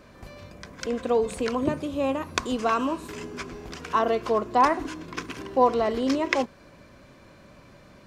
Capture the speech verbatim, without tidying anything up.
Introducimos la tijera y vamos a recortar por la línea con